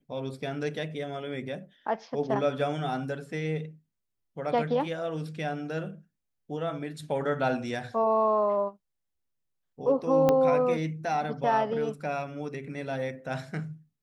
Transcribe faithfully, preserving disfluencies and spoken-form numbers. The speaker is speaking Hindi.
और उसके अंदर क्या किया मालूम है क्या? अच्छा वो अच्छा। गुलाब जामुन अंदर से थोड़ा क्या कट किया? किया और उसके अंदर पूरा मिर्च पाउडर डाल दिया। ओ। वो तो ओहो। वो खा के इतना, अरे बाप रे, बेचारी। उसका मुंह देखने लायक था।